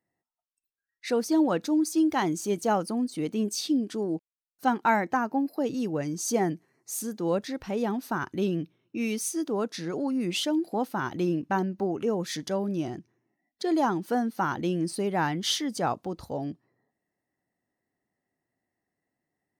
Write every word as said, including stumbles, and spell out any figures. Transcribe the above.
首先，我衷心感谢教宗决定庆祝梵二大公会议文献、司铎之培养法令与司铎职务与生活法令颁布六十周年。这两份法令虽然视角不同，